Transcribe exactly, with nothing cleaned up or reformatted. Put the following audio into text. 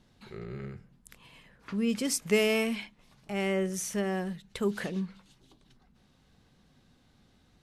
Mm. We're just there as a token.